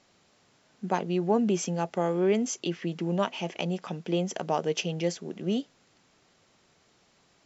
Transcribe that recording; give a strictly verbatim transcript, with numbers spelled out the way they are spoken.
but we won't be Singaporeans if we do not have any complaints about the changes would we